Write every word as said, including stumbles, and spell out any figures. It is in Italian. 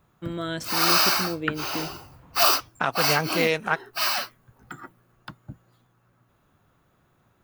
Ma sono molto commoventi. Ah, quindi anche a